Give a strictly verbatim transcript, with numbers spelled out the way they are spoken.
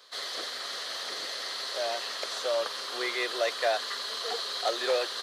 Uh, so we give like a, a little